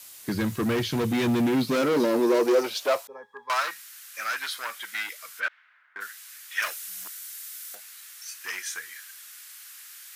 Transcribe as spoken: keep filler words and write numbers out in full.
His information will be in the newsletter along with all the other stuff that I provide. And I just want to be a better leader to help stay safe.